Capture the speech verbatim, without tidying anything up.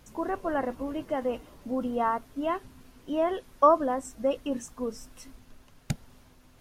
Discurre por la república de Buriatia y el óblast de Irkutsk.